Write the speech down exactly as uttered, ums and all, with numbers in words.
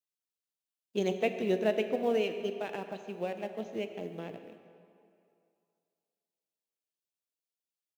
Y en efecto, yo traté como de, de pa- apaciguar la cosa y de calmarme.